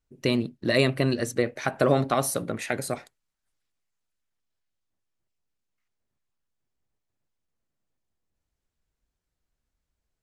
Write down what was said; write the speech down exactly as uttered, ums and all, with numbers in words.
التاني لأيا كان الأسباب، حتى لو هو متعصب، ده مش حاجة صح.